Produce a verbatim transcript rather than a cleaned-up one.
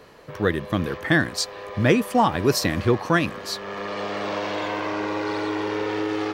separated from their parents, may fly with sandhill cranes.